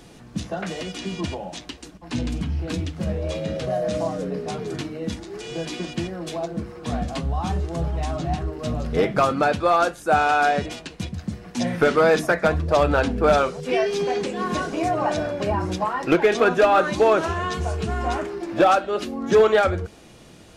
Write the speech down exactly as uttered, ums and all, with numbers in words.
Sunday, Super Bowl. Taking shape in the center part of the country is the severe weather threat. A live look now at Amarillo. Here comes my broadside. February second, two thousand twelve. We are expecting severe weather. We have live. Looking for George Bush. George Bush Junior